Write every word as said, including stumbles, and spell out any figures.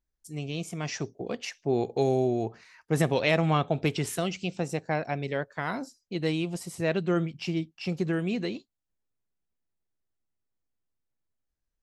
Ninguém se machucou, tipo, ou, por exemplo, era uma competição de quem fazia a melhor casa, e daí vocês fizeram dormir, tinha que dormir daí?